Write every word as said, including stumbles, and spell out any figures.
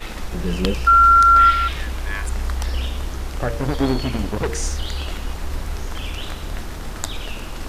The business. Participating books.